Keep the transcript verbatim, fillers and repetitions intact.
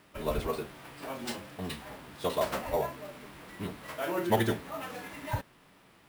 I love this roasted. Mm. So soft. Oh wow. Mm. Smoky too.